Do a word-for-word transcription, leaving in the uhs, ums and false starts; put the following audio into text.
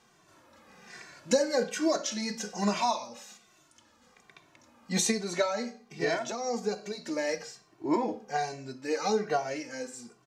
Then we have two athletes on a half. You see this guy? He yeah. has just the athlete legs. Ooh. And the other guy has